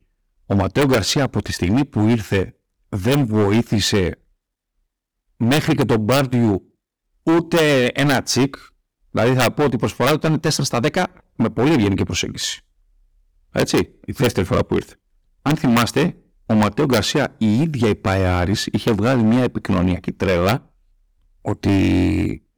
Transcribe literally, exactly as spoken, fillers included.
Ο Ματέο Γκαρσία από τη στιγμή που ήρθε δεν βοήθησε μέχρι και τον Μπάρντιου ούτε ένα τσικ. Δηλαδή θα πω ότι η προσφορά του ήταν τέσσερα στα δέκα με πολύ ευγενική προσέγγιση. Έτσι, η δεύτερη φορά που ήρθε. Αν θυμάστε, ο Ματέο Γκαρσία, η ίδια η ΠΑΕ Άρης, είχε βγάλει μια επικοινωνιακή τρέλα ότι